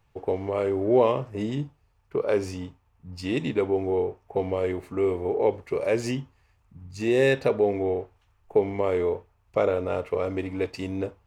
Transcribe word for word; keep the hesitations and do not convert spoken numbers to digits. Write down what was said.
kommayo hi to Asie, jeeɗiɗaɓongo kommayo fleuve Ob to Asie, jeetaɓongo kommayo Paraná to Amérique latine,